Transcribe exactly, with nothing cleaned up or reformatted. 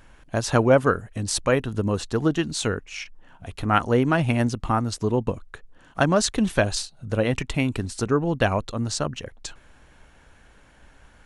As, however, in spite of the most diligent search, I cannot lay my hands upon this little book, I must confess that I entertain considerable doubt on the subject.